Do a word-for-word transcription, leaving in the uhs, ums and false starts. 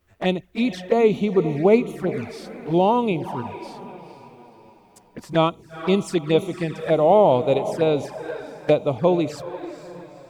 And each day he would wait for this, longing for this. It's not insignificant at all that it says that the Holy Spirit